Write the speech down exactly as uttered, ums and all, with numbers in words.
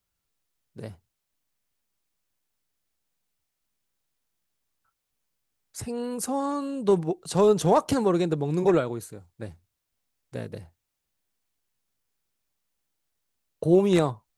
네. 생선도 뭐, 저는 정확히는 모르겠는데 먹는 걸로 알고 있어요. 네. 네네. 곰이요.